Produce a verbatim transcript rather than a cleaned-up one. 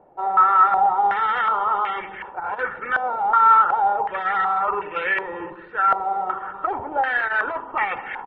عرفنا برض الشام طفلة للطف